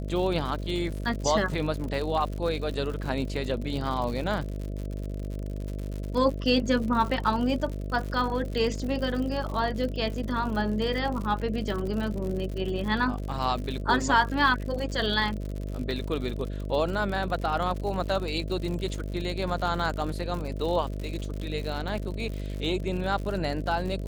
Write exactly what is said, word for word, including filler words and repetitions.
जो यहाँ की अच्छा बहुत फेमस मिठाई, वो आपको एक बार जरूर खानी चाहिए जब भी यहाँ आओगे ना। ओके, जब वहाँ पे आऊंगी तो पक्का वो टेस्ट भी करूंगी, और जो कैची धाम मंदिर है वहां पे भी जाऊंगी मैं घूमने के लिए, है ना। हाँ और बिल्कुल मत साथ में आपको भी चलना है। बिल्कुल बिल्कुल। और ना मैं बता रहा हूँ आपको, मतलब एक दो दिन की छुट्टी लेके मत आना, कम से कम दो हफ्ते की छुट्टी लेके आना, क्योंकि एक दिन में आप पूरे नैनीताल में